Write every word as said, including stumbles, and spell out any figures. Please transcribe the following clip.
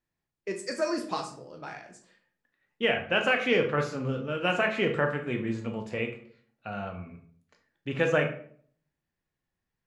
it's it's at least possible in my eyes. Yeah, that's actually a person. That's actually a perfectly reasonable take, um, because like